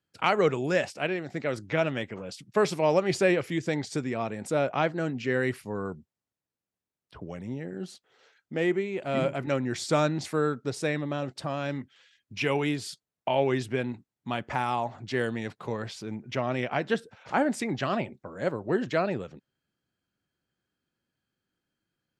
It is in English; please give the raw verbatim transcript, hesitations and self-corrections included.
I wrote a list. I didn't even think I was going to make a list. First of all, let me say a few things to the audience. Uh, I've known Jerry for twenty years, maybe. Uh, mm-hmm. I've known your sons for the same amount of time. Joey's always been my pal, Jeremy, of course, and Johnny. I just, I haven't seen Johnny in forever. Where's Johnny living?